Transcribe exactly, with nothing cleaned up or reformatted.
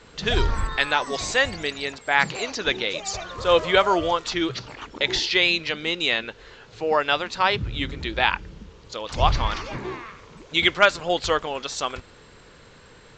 two, and that will send minions back into the gates. So if you ever want to exchange a minion for another type, you can do that. So let's lock on. You can press and hold circle and just summon.